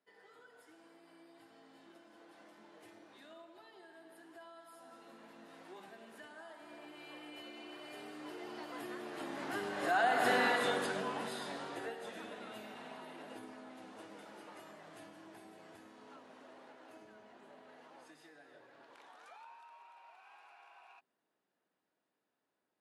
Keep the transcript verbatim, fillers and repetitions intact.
谢谢大家。